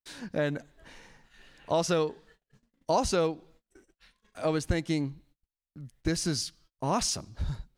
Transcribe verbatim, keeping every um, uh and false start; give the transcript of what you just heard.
And also, also, I was thinking, this is awesome.